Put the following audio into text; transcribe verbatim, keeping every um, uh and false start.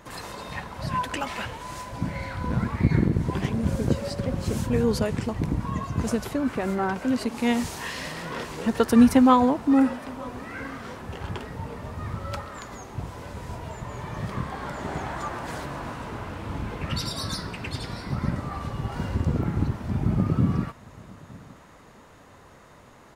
Uitklappen. Ik moet een beetje stretchen, vleugels uitklappen. Ik was net een filmpje aan het maken, dus ik uh, heb dat er niet helemaal op, maar...